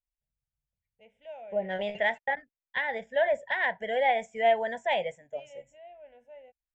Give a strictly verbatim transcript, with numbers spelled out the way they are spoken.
De Bueno, Flores. mientras tanto... Ah, de Flores. Ah, pero era de Ciudad de Buenos Aires Sí, de entonces. Ciudad de Buenos Aires.